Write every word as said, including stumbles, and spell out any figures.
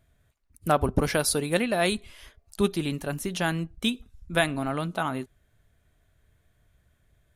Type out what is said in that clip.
Dopo il processo di Galilei, tutti gli intransigenti vengono allontanati